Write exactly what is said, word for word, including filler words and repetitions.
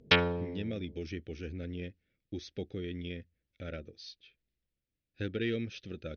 nemali Božie požehnanie, uspokojenie a radosť. Hebrejom štvrtá